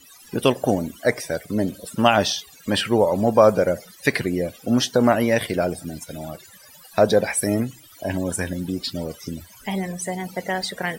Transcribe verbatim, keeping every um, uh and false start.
يطلقون أكثر من اثني عشر مشروع ومبادرة فكرية ومجتمعية خلال ثمان سنوات. هاجر حسين، أهلا وسهلا بيك، نورتينا. أهلا وسهلا فتاة، شكرا